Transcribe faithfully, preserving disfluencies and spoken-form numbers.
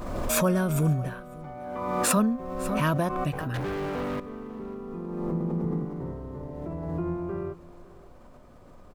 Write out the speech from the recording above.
Voller Wunder von Herbert Beckmann.